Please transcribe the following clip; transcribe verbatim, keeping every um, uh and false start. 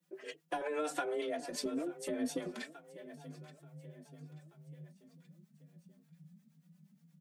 Tal vez dos familias, así, ¿no? Sí, de siempre.